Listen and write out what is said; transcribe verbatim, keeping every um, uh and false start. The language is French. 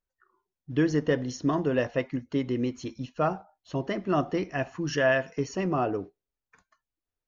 Deux établissements de la Faculté des métiers I F A sont implantés à Fougères et Saint-Malo.